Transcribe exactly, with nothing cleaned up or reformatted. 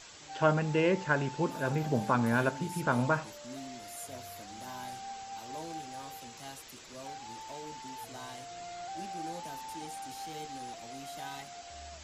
ชอนแมนเดสชาลีพุทธแล้วนี่ผมฟังเลยนะแล้วพี่พี่ฟังปะWe do not have tears to shed, no, or we shy.